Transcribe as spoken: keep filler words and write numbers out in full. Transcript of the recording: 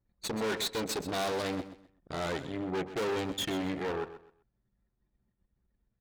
some more extensive modeling. Uh, you would go into your